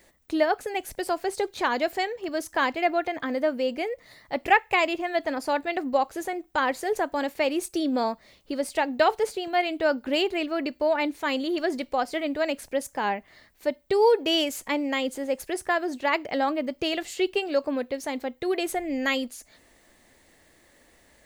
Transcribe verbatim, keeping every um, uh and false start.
Clerks in the express office took charge of him. He was carted about in another wagon. A truck carried him with an assortment of boxes and parcels upon a ferry steamer. He was trucked off the steamer into a great railway depot, and finally he was deposited into an express car. For two days and nights, his express car was dragged along at the tail of shrieking locomotives, and for two days and nights,